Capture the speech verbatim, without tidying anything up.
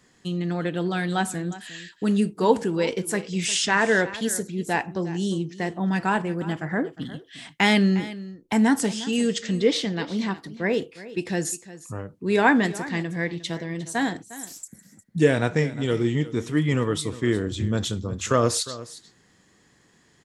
in order to learn lessons. When you go through it, it's like you shatter a piece of you that believed that, oh my God, they would never hurt me. And, and that's a huge condition that we have to break, because right. we are meant to kind of hurt each other in a sense. Yeah. And I think, you know, the, the three universal fears, you mentioned them: trust,